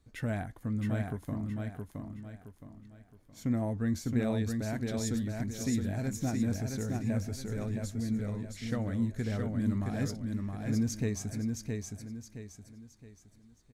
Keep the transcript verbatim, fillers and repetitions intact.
track from the track microphone, the microphone, microphone, microphone. So now I'll bring Sibelius so back just so you can see that. It's not necessary to have the Sibelius window showing. You could have it minimized. In this case, it's in this case, it's in this case, it's in this case, it's in this case.